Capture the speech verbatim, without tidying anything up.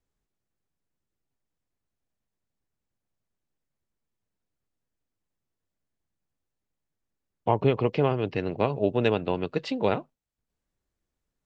아, 그냥 그렇게만 하면 되는 거야? 오븐에만 넣으면 끝인 거야?